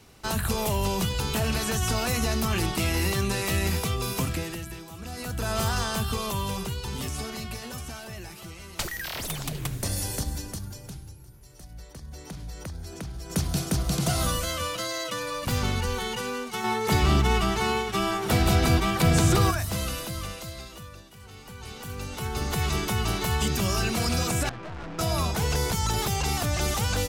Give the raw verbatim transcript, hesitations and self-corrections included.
Tal vez eso ella no lo entiende, porque desde Wambra yo trabajo, y eso bien que lo sabe la ¡Sube! Y todo el mundo sabe.